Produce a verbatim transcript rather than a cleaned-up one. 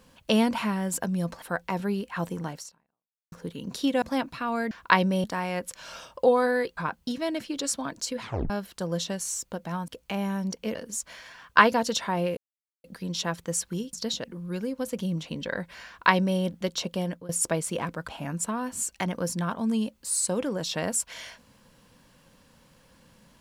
and has a meal plan for every healthy lifestyle, including keto, plant-powered, I made diets, or even if you just want to have delicious but balanced. And it is. I got to try Green Chef this week. This dish, it really was a game changer. I made the chicken with spicy apricot pan sauce, and it was not only so delicious,